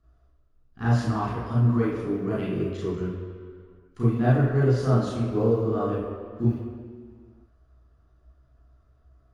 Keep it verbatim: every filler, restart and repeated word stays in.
Ask not her ungrateful renegade children, for you never heard a son speak well of the mother whom